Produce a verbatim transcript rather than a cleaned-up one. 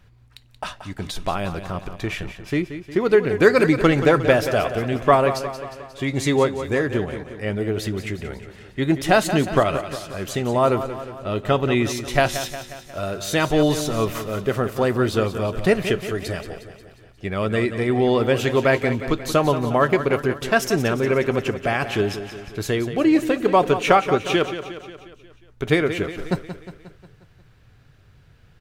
You can spy on the competition. See? See what they're doing? They're going to be putting their best out, their new products, so you can see what they're doing, and they're going to see what you're doing. You can test new products. I've seen a lot of uh, companies test uh, samples of uh, different flavors of uh, potato chips, for example. You know, and they, they will eventually go back and put some on the market, but if they're testing them, they're going to make a bunch of batches to say, what do you think about the chocolate chip potato chip?